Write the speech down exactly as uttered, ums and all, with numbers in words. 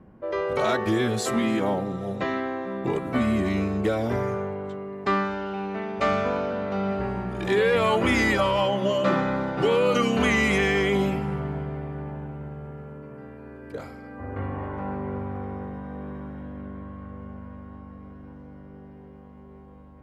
But I guess we all want what we ain't got. Yeah, we all want what we ain't got.